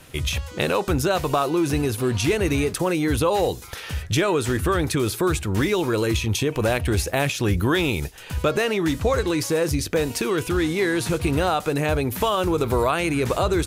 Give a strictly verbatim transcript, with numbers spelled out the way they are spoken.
and opens up about losing his virginity at twenty years old. Joe is referring to his first real relationship with actress Ashley Greene, but then he reportedly says he spent two or three years hooking up and having fun with a variety of other